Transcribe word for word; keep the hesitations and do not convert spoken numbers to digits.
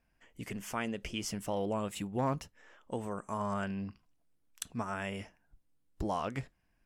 You can find the piece and follow along if you want over on my blog,